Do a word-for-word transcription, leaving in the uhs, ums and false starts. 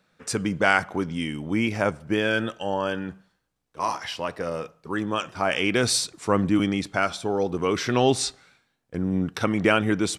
to be back with you. We have been on, gosh, like a three-month hiatus from doing these pastoral devotionals, and coming down here this